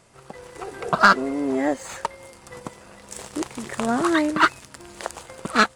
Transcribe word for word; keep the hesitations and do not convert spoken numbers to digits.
Yes. You can climb.